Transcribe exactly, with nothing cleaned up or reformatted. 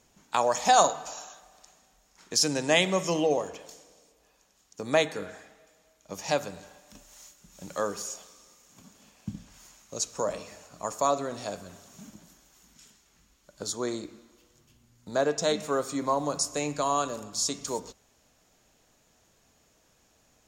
Our help is in the name of the Lord, the maker of heaven and earth. Let's pray. Our Father in heaven, as we meditate for a few moments, think on and seek to apply